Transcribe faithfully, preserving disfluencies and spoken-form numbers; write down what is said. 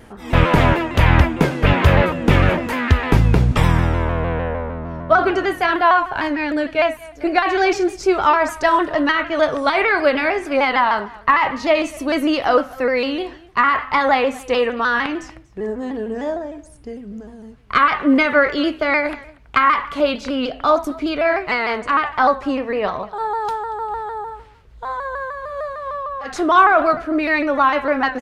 Welcome to the Sound Off. I'm Erin Lucas. Congratulations to our Stoned Immaculate Lighter winners. We had um, at J Swizzy oh three, at L A State of Mind, at Never Ether, at K G Ultipeter, and at L P Real. Tomorrow we're premiering the live room episode